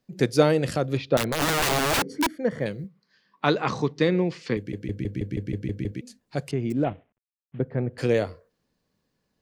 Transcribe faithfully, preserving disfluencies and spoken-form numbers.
תזין אחד ושתיים, ממליץ לפניכם על אחותנו פבי, הקהילה בקנקריה.